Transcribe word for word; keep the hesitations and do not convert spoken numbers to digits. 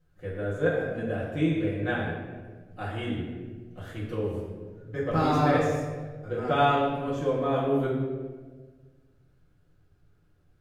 הקטע הזה, לדעתי, בעיניי, ההיל הכי טוב בביזנס, בפער, כמו שהוא אמר, הוא ו...